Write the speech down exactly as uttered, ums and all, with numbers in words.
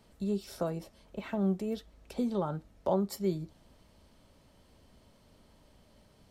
ieithoedd ehangdir Ceulan Bont Ddu